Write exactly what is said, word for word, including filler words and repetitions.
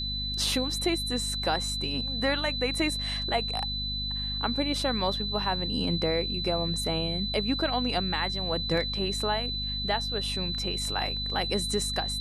Shrooms taste disgusting. They're like, they taste like, I'm pretty sure most people haven't eaten dirt. You get what I'm saying? If you could only imagine what dirt tastes like, that's what shroom tastes like. Like, it's disgusting.